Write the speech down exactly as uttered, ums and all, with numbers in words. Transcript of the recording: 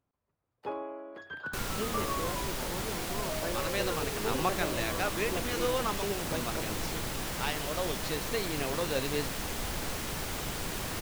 మన మీద మనకి నమ్మకం లేక వేటి మీదో నమ్మకం మనకి ఆయన కూడా వచ్చేస్తే ఈయన ఎవడో చదివేసి